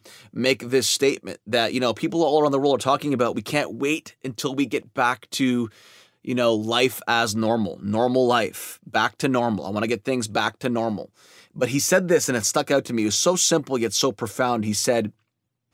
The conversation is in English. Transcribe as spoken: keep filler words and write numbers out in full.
make this statement that, you know, people all around the world are talking about, we can't wait until we get back to, you know, life as normal, normal life, back to normal. I want to get things back to normal. But he said this and it stuck out to me. It was so simple yet so profound. He said,